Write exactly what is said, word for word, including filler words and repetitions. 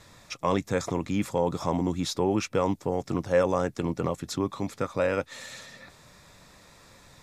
Alle Technologiefragen kann man nur historisch beantworten und herleiten und dann auch für die Zukunft erklären.